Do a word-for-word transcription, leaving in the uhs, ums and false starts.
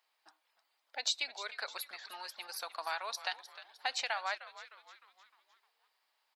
Почти горько усмехнулась невысокого роста, очаровательная